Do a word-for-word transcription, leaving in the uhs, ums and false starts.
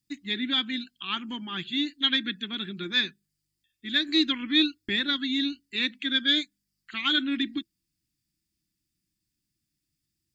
ஜெனீவாவில் ஆரம்பமாகி நடைபெற்று வருகின்றது. இலங்கை தொடர்பில் பேரவையில் ஏற்கனவே கால நீடிப்பு